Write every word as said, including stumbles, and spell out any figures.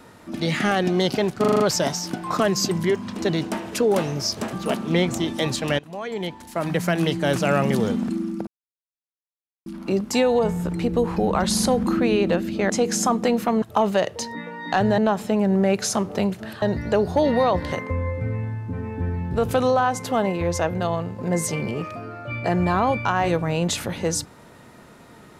The hand-making process contributes to the tones. It's what makes the instrument more unique from different makers around the world. You deal with people who are so creative here. Take something from of it, and then nothing, and make something, and the whole world hit. For the last twenty years, I've known Mazzini, and now I arrange for his